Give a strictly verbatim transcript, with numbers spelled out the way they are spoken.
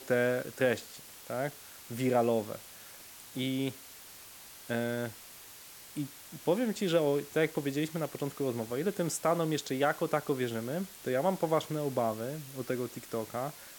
te treści, tak? Wiralowe. I, yy, i powiem Ci, że o, tak jak powiedzieliśmy na początku rozmowy, o ile tym stanom jeszcze jako tako wierzymy, to ja mam poważne obawy o tego TikToka,